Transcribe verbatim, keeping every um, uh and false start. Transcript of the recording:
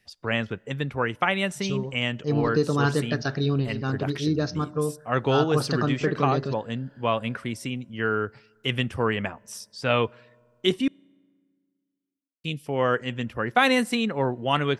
brands with inventory financing So, and এই or মুহূর্তে তোমার হাতে একটা sourcing চাকরিও নেই। and কারণ তুমি এই production জাস্ট মাত্র needs. Our a goal is to কোর্সটা reduce your কমপ্লিট করলে তো costs while in while increasing your inventory amounts. So if you looking for inventory financing or want to